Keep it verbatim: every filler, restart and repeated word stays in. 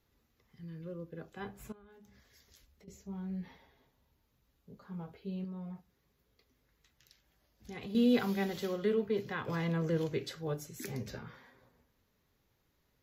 and a little bit up that side. This one will come up here more. Now here I'm going to do a little bit that way and a little bit towards the centre.